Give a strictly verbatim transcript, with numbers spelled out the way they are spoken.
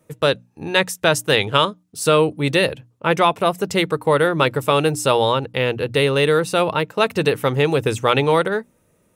But next best thing, huh? So we did. I dropped off the tape recorder, microphone, and so on, and a day later or so, I collected it from him with his running order.